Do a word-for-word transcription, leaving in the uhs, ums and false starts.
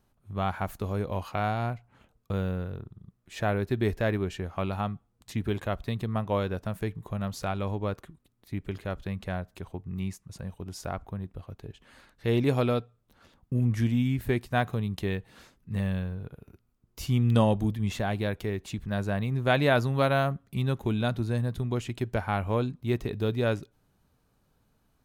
و هفته‌های آخر شرایط بهتری باشه. حالا هم تریپل کاپتین که من قاعدتا فکر میکنم صلاحو باید تریپل کاپتین کرد که خب نیست، مثلا این خودو صبر کنید به خاطرش. خیلی حالا اونجوری فکر نکنین که تیم نابود میشه اگر که چیپ نزنین، ولی از اون ورم اینو کلا تو ذهنتون باشه که به هر حال یه تعدادی از